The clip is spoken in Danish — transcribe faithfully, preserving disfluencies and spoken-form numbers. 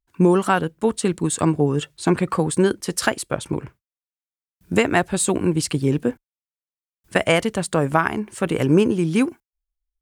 målrettet botilbudsområdet, som kan koges ned til tre spørgsmål. Hvem er personen, vi skal hjælpe? Hvad er det, der står i vejen for det almindelige liv?